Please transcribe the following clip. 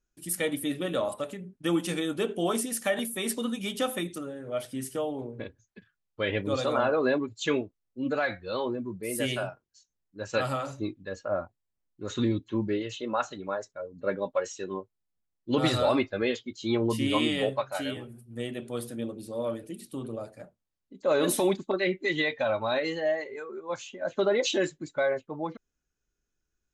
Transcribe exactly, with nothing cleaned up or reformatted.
que Skyrim fez melhor. Só que The Witcher veio depois e Skyrim fez quando ninguém tinha feito, né? Eu acho que esse que é o, Foi que é o revolucionário. Eu legal. lembro que tinha um, um dragão, eu lembro bem Sim. dessa, dessa, Aham. assim, dessa, negócio do YouTube aí. Achei massa demais, cara. O dragão aparecendo. Lobisomem Aham. também, acho que tinha um lobisomem bom pra Tinha, tinha. caramba. Veio depois também lobisomem. Tem de tudo lá, cara. Então, eu não sou Mas, muito fã de R P G, cara, mas é, eu, eu achei, acho que eu daria chance pro Skyrim, acho que eu vou